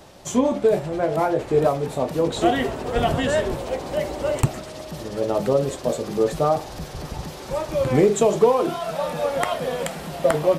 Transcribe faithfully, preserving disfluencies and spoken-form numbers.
Ούτε μεγάλη ευκαιρία Μίτσου να διώξει. Ο Βεναντώνης πάσα την μπροστά. Μίτσος γκολ. Το γκολ